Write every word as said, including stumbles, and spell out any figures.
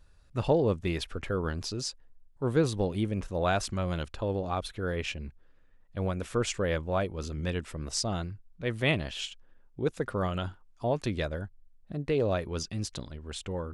The whole of these protuberances were visible even to the last moment of total obscuration, and when the first ray of light was emitted from the sun, they vanished with the corona altogether, and daylight was instantly restored.